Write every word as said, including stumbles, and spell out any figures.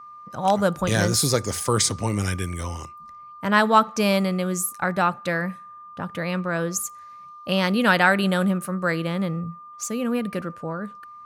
all the appointments. Yeah, this was like the first appointment I didn't go on. And I walked in, and it was our doctor, Doctor Ambrose. And, you know, I'd already known him from Braden. And so, you know, we had a good rapport.